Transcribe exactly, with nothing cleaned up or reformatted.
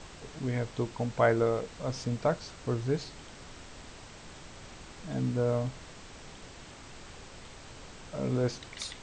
we have to compile a, a syntax for this, and uh, let's